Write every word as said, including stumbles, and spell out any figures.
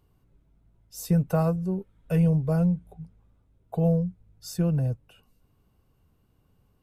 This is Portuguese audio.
Sentado em um banco com seu neto.